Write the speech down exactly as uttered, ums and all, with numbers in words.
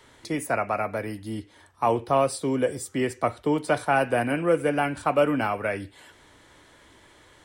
چې سره برابرېږي او تاسو له اس بي اس پښتو څخه د نن ورځې لاند خبرونه اورئ.